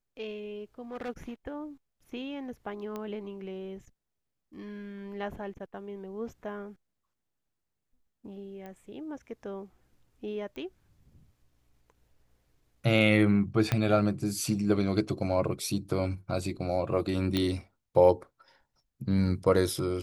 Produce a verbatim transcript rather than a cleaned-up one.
Eh, como rockcito, sí, en español, en inglés. Mm, la salsa también me gusta. Y así, más que todo. ¿Y a ti? Em, pues generalmente sí, lo mismo que tú, como rockcito, así como rock indie, pop. Mm, por eso